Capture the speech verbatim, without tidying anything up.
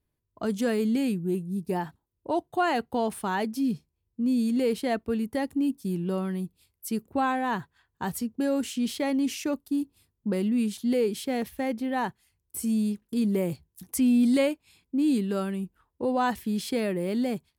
ọjọ́ ilé ìwé gíga. Ó kọ́ ẹ̀kọ́ fàájì ní Ilé-iṣẹ́ Politẹ́kíníìkì Ìlọrin ti Kwara àti pé ó ṣiṣẹ́ ní ṣókí pẹ̀lú Ilé-iṣẹ́ Federal ti Ilé ní Ìlọrin. Ó wá fi iṣẹ́ rẹ̀ lẹ̀